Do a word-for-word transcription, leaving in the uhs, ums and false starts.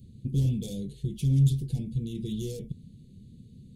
Blomberg, who joined the company the year